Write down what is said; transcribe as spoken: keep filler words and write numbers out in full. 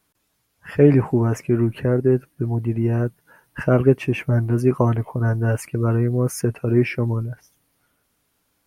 خیلی خوب است که رویکردت به مدیریت خلق چشماندازی قانع کننده است که برای ما ستاره شمال است.